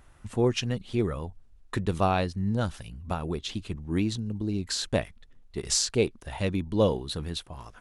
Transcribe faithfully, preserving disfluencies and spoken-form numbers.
unfortunate hero could devise nothing by which he could reasonably expect to escape the heavy blows of his father.